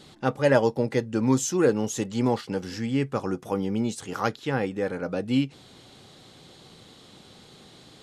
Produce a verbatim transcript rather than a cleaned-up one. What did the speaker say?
Après la reconquête de Mossoul annoncée dimanche neuf juillet par le Premier ministre irakien Haïder al-Abadi,